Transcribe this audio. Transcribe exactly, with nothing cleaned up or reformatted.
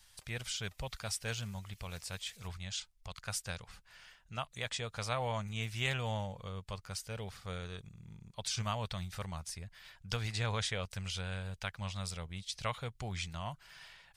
Pierwszy podcasterzy mogli polecać również podcasterów. No, jak się okazało, niewielu podcasterów otrzymało tą informację. Dowiedziało się o tym, że tak można zrobić trochę późno.